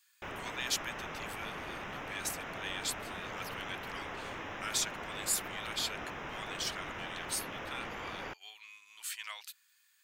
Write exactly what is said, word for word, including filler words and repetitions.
Qual é a expectativa do P S D para este ato eleitoral? Acha que podem subir? Acha que podem chegar à maioria absoluta? Ou, ou no final de